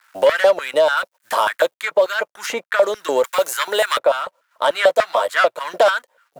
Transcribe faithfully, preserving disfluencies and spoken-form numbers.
बऱ्या म्हयन्याक धा टक्के पगार कुशीक काडून दवरपाक जमलें म्हाका आनी आतां म्हाज्या अकावंटांत